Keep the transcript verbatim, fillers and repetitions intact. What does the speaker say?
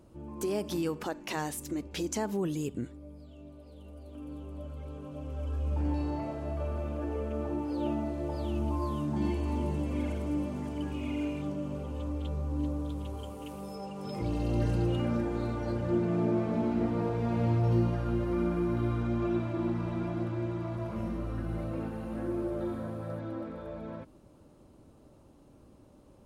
Der Geo-Podcast mit Peter Wohlleben.